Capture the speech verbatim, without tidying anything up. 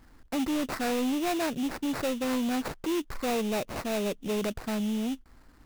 And dear Charlie, you will not miss me so very much. Do play Let's Charlotte wait upon you.